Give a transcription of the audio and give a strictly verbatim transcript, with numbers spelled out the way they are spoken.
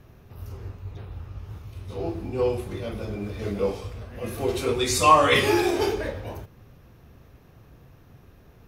Don't know if we have that in the hymnal. Unfortunately, sorry.